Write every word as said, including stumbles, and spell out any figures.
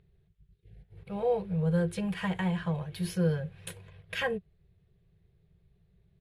哦，我的静态爱好啊，就是看